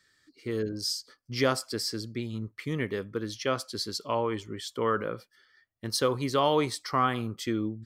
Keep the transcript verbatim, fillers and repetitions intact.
his justice as being punitive, but his justice is always restorative. And so he's always trying to